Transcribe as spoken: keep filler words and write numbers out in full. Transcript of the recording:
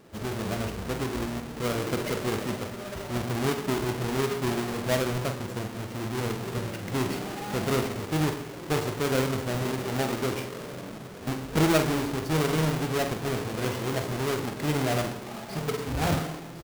Quindi danas pogodili, to je trčak je pita. U trenutku, u trenutku otvaraju utakmice, znači je bio ključ, to je prvo četvrtini, posle toga jednostavno mogu doći. Prilazili smo cijelo vrijeme, bili jako puno smo grešili, ima smo uvijek kriminalan, superski dan.